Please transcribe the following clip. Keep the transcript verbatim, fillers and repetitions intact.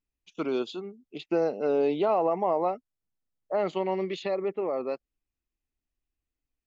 Sürüyorsun. İşte e, yağla mağla. En son onun bir şerbeti var zaten.